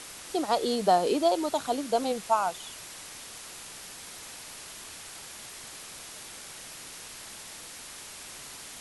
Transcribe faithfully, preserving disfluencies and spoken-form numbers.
معاه إيه ده، إيه ده المتخلف ده ما ينفعش.